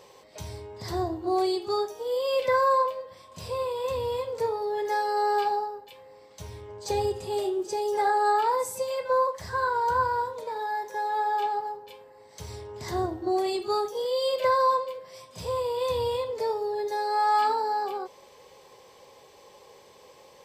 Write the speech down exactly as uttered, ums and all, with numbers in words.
Thawoi buhilom hem duna Jai theng jai na sibu khang naga Thawoi buhilom hem duna